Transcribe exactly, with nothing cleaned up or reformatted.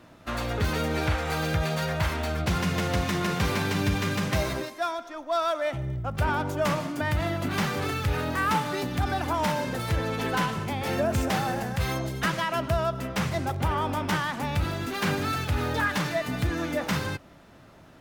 Baby, don't you worry about your man. I'll be coming home as soon as I can. Yes, sir. I got a love in the palm of my hand. Got to get to you